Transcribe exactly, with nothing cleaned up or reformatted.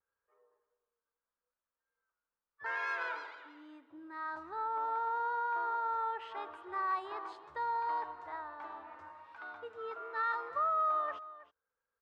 Видно, лошадь знает что-то. Видно, лошадь.